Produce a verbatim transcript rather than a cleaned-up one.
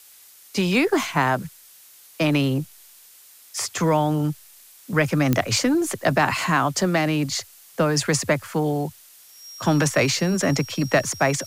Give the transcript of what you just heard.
Do you have any strong recommendations about how to manage those respectful conversations and to keep that space